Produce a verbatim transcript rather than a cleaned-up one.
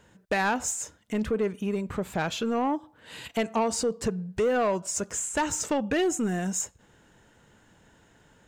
best intuitive eating professional and also to build successful business